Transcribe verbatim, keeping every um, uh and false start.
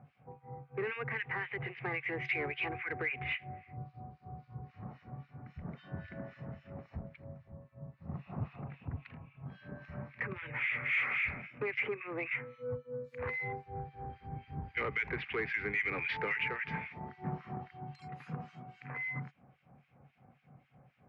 We don't know what kind of pathogens might exist here. We can't afford a breach. Come on. We have to keep moving. You know, I bet this place isn't even on the star chart.